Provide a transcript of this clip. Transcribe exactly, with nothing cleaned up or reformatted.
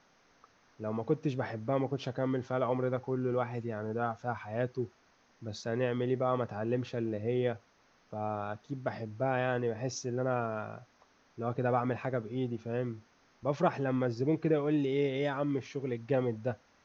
لو ما كنتش بحبها ما كنتش هكمل فيها العمر ده كله، الواحد يعني ضيع فيها حياته، بس هنعمل ايه بقى، ما اتعلمش اللي هي. فاكيد بحبها يعني، بحس ان انا اللي هو كده بعمل حاجه بايدي، فاهم؟ بفرح لما الزبون كده يقول لي ايه ايه يا عم الشغل الجامد ده،